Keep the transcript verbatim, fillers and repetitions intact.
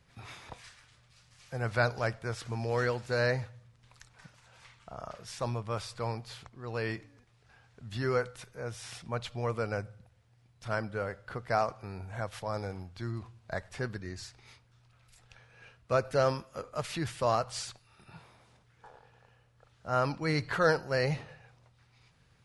an event like this, Memorial Day. Uh, some of us don't really view it as much more than a time to cook out and have fun and do activities. But um, a, a few thoughts. Um, we currently